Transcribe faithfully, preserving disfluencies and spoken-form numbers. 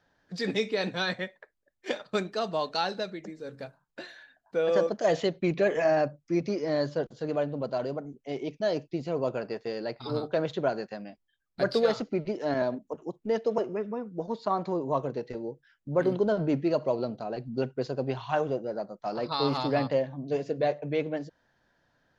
कुछ नहीं कहना है। उनका भौकाल था पीटी सर का। तो अच्छा पता है, ऐसे पीटर पीटी सर सर के बारे में तुम बता रहे हो, बट एक ना एक टीचर हुआ करते थे, लाइक वो केमिस्ट्री पढ़ाते थे हमें, बट वो अच्छा ऐसे पीटी उतने तो भाई भाई बहुत शांत हुआ करते थे वो, बट हम्म उनको ना बीपी का प्रॉब्लम था, लाइक ब्लड प्रेशर कभी हाई हो जा- जाता था, लाइक हाँ कोई हाँ हाँ स्टूडेंट है हम जैसे बैक बैक बेंच